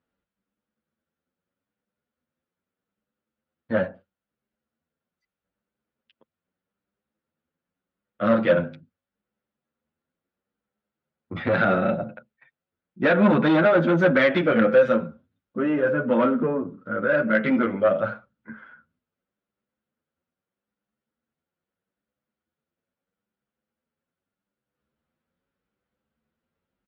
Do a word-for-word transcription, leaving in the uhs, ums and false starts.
হ্যাঁ। और क्या? हाँ। यार वो होता ही है ना बचपन से बैट ही पकड़ता है सब। कोई ऐसे बॉल को अरे बैटिंग करूंगा।